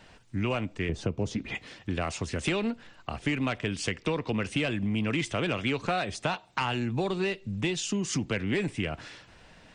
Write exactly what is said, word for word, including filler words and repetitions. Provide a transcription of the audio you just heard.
lo antes posible. La asociación afirma que el sector comercial minorista de La Rioja está al borde de su supervivencia.